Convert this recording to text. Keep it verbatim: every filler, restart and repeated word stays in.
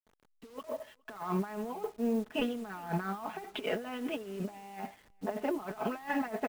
Còn mai mốt khi mà nó phát triển lên thì bà bà sẽ mở rộng lên, bà sẽ